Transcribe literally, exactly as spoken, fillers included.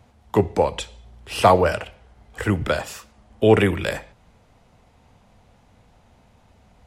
gwbod, llawer, rhywbeth, o rywle.